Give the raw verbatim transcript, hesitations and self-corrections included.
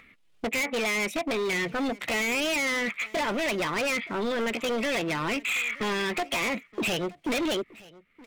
Thật ra thì là sếp mình là có một cái, tức là ông rất là giỏi nha, ông marketing rất là giỏi, à, tất cả hiện đến hiện